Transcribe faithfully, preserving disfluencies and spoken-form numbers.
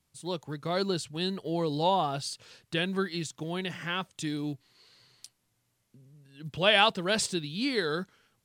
Look, regardless, win or loss, Denver is going to have to play out the rest of the year